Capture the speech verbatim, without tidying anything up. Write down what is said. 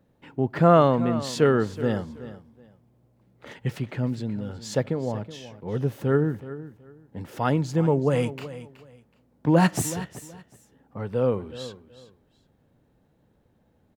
will come and serve them. If he comes in the second watch or the third and finds them awake, blessed are those